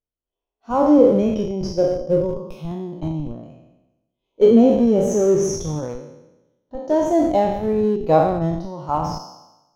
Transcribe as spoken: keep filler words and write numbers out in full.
How did it make it into the biblical canon anyway? It may be a silly story, but doesn't every governmental house